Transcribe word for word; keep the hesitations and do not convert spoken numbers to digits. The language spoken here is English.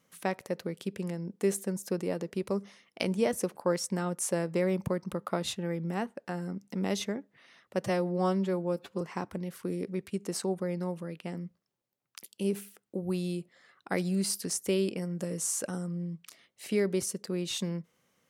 fact that we're keeping a distance to the other people. And yes, of course, now it's a very important precautionary meth- um, measure, but I wonder what will happen if we repeat this over and over again. If we are used to stay in this um, fear-based situation